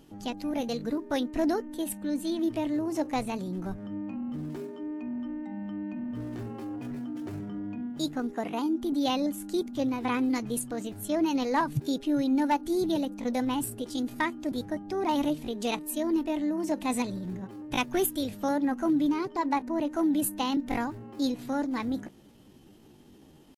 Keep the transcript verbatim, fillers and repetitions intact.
Chiature del gruppo in prodotti esclusivi per l'uso casalingo. I concorrenti di Hellskitchen avranno a disposizione nel loft i più innovativi elettrodomestici in fatto di cottura e refrigerazione per l'uso casalingo. Tra questi il forno combinato a vapore Combistem Pro, il forno a micro